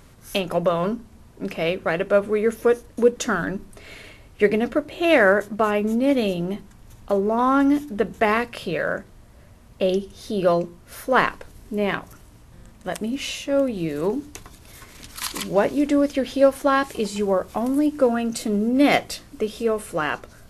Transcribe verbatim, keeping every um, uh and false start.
ankle bone, okay, right above where your foot would turn. You're going to prepare by knitting along the back here a heel flap. Now, let me show you what you do with your heel flap is you are only going to knit the heel flap